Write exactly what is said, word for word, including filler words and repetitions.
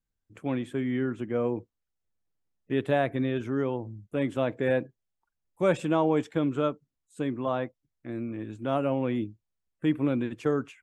twenty-two years ago, the attack in Israel, things like that. Question always comes up, seems like, and is not only people in the church